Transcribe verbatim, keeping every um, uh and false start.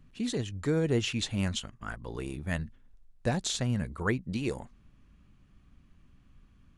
She's as good as she's handsome, I believe, and that's saying a great deal.